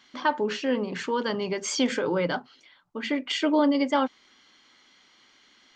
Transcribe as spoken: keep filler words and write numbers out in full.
它不是你说的那个汽水味的，我是吃过那个叫